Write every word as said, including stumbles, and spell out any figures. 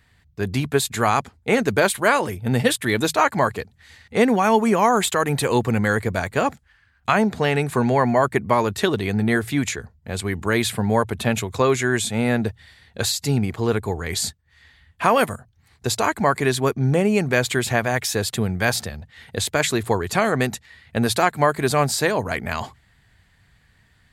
the deepest drop, and the best rally in the history of the stock market. And while we are starting to open America back up, I'm planning for more market volatility in the near future as we brace for more potential closures and a steamy political race. However, the stock market is what many investors have access to invest in, especially for retirement, and the stock market is on sale right now.